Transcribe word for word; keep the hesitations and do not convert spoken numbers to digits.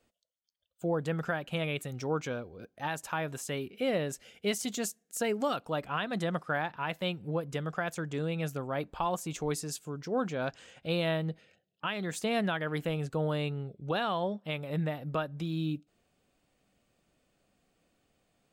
for Democratic candidates in Georgia, as tie of the state is, is to just say, look, like, I'm a Democrat. I think what Democrats are doing is the right policy choices for Georgia. And I understand not everything is going well, and, and that, but the